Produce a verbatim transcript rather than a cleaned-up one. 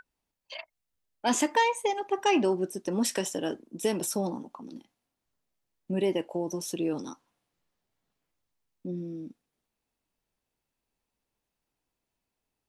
あ、社会性の高い動物ってもしかしたら全部そうなのかもね。群れで行動するような。うん。